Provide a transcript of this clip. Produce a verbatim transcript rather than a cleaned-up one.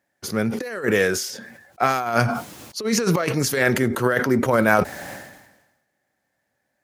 There it is. Uh, so he says Vikings fan could correctly point out